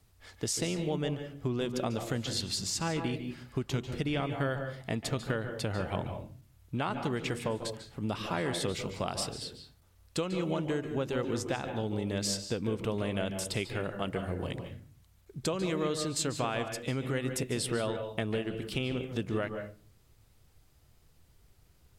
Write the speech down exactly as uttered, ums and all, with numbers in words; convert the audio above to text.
The same woman who lived on the fringes of society, who took pity on her and took her to her home. Not the richer folks from the higher social classes. Donia wondered whether it was that loneliness that moved Olena to take her under her wing. Donia Rosen survived, immigrated to Israel, and later became the direct